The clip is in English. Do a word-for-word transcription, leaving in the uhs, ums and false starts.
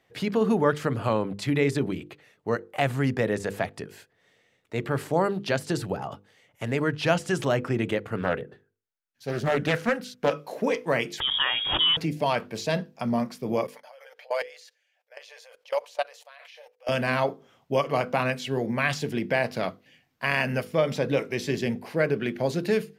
People who worked from home two days a week were every bit as effective. They performed just as well, and they were just as likely to get promoted. So there's no difference, but quit rates twenty-five percent amongst the work-from-home employees. Measures of job satisfaction, burnout, work-life balance are all massively better. And the firm said, look, this is incredibly positive.